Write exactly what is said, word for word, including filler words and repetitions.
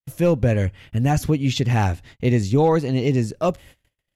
feel better, and that's what you should have. It is yours, and it is up